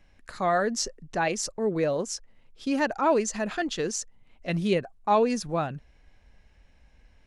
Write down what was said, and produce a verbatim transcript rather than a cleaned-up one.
Cards, dice, or wheels, he had always had hunches, and he had always won.